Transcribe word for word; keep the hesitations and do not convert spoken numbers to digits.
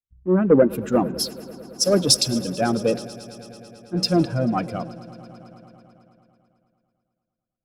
Miranda went for drums, so I just turned them down a bit and turned her mic up.